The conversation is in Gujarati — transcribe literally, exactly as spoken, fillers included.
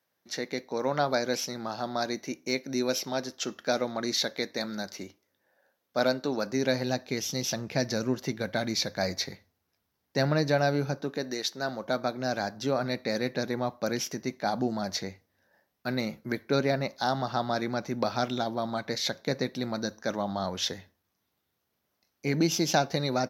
છે કે કોરોના વાયરસની મહામારીથી એક દિવસમાં જ છુટકારો મળી શકે તેમ નથી, પરંતુ વધી રહેલા કેસની સંખ્યા જરૂરથી ઘટાડી શકાય છે. તેમણે જણાવ્યું હતું કે દેશના મોટાભાગના રાજ્યો અને ટેરેટરીમાં પરિસ્થિતિ કાબૂમાં છે અને વિક્ટોરિયાને આ મહામારીમાંથી બહાર લાવવા માટે શક્ય તેટલી મદદ કરવામાં આવશે. એબીસી સાથેની વાત